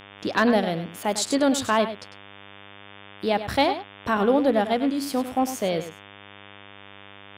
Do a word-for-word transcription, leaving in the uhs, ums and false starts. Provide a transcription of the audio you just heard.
Die anderen, seid still und schreibt. Et après, parlons de la Révolution française.